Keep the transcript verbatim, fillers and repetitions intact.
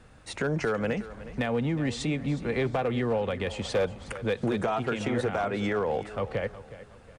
Eastern Germany. Now, when you received, you about a year old, I guess you said that we got her. She was about a year old. Okay.